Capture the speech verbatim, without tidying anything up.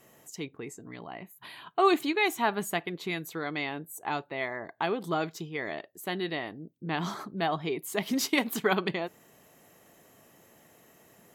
take place in real life. Oh, if you guys have a second chance romance out there, I would love to hear it. Send it in. Mel Mel hates second chance romance.